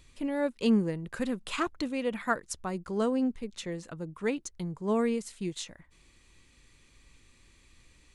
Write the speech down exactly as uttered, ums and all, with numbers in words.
Kitchener of England could have captivated hearts by glowing pictures of a great and glorious future.